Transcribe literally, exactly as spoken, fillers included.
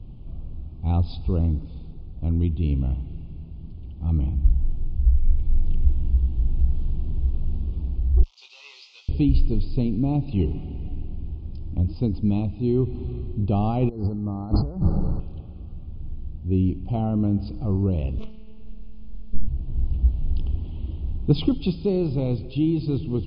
our strength and Redeemer. Amen. Today is the feast of Saint Matthew. And since Matthew died as a martyr, the paraments are read. The scripture says, as Jesus was